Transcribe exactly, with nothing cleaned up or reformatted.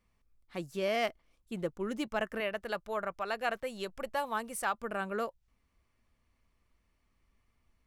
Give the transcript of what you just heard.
ஐயே, இந்த புழுதி பறக்குற இடத்துல போடுற பலகாரத்தை எப்படித்தான் வாங்கி சாப்பிடுறாங்களோ.